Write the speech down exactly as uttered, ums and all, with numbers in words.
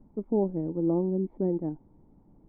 before her were long and slender.